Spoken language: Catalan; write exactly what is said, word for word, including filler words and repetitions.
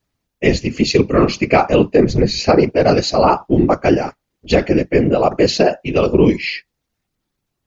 És difícil pronosticar el temps necessari per a dessalar un bacallà, ja que depèn de la peça i del gruix.